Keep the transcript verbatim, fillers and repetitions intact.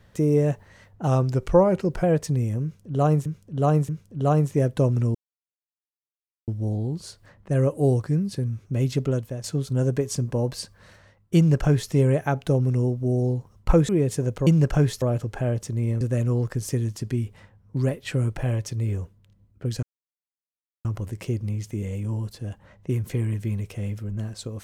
The um, the parietal peritoneum lines lines lines the abdominal walls. There are organs and major blood vessels and other bits and bobs in the posterior abdominal wall, posterior to the in the post-parietal peritoneum, are then all considered to be retroperitoneal. For example, the kidneys, the aorta, the inferior vena cava, and that sort of